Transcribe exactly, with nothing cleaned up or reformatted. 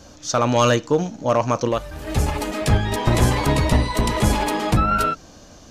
Assalamualaikum warahmatullahi wabarakatuh.